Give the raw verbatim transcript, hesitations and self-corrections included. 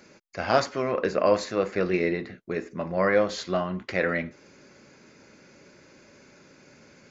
The hospital is also affiliated with Memorial Sloan Kettering.